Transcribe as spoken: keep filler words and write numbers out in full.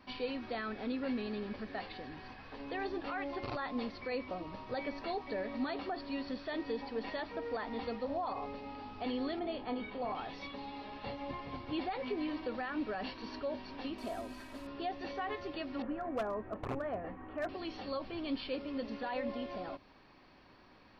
shave down any remaining imperfections. There is an art to flattening spray foam. Like a sculptor, Mike must use his senses to assess the flatness of the wall and eliminate any flaws. He then can use the round brush to sculpt details. He has decided to give the wheel wells a flair, carefully sloping and shaping the desired detail.